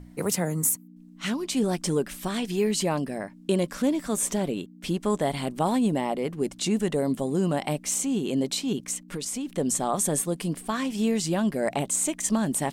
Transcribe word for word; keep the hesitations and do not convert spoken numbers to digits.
It returns. How would you like to look five years younger? In a clinical study, people that had volume added with Juvederm Voluma X C in the cheeks perceived themselves as looking five years younger at six months after